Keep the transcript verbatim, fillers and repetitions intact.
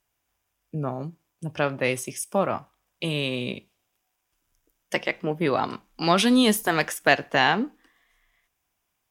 No, naprawdę jest ich sporo. I tak jak mówiłam, może nie jestem ekspertem,